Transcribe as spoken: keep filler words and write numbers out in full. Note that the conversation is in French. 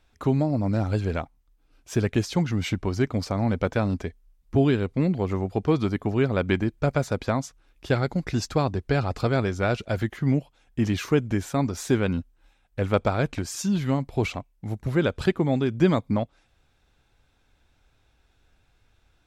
Comment on en est arrivé là ? C'est la question que je me suis posée concernant les paternités. Pour y répondre, je vous propose de découvrir la B D Papa Sapiens, qui raconte l'histoire des pères à travers les âges avec humour et les chouettes dessins de Sévanie. Elle va paraître le six juin prochain. Vous pouvez la précommander dès maintenant.